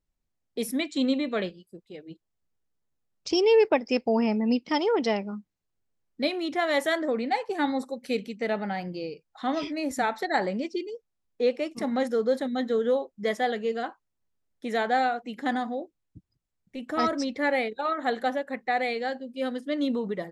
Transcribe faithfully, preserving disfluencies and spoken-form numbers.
इसमें चीनी भी पड़ेगी क्योंकि अभी। चीनी भी पड़ती है पोहे में, मीठा नहीं हो जाएगा? नहीं, मीठा वैसा थोड़ी ना है कि हम उसको खीर की तरह बनाएंगे। हम अपने हिसाब से डालेंगे चीनी, एक एक चम्मच, दो दो चम्मच, जो जो जैसा लगेगा, कि ज्यादा तीखा ना हो। तीखा और अच्छा। मीठा रहेगा और हल्का सा खट्टा रहेगा, क्योंकि हम इसमें नींबू भी डालेंगे।